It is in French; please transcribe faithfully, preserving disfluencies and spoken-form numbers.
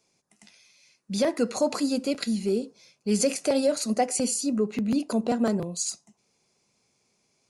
Bien que propriété privée, les extérieurs sont accessibles au public en permanence.